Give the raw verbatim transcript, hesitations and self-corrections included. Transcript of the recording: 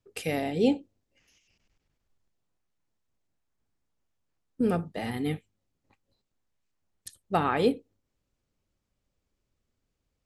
Ok, va bene. Vai.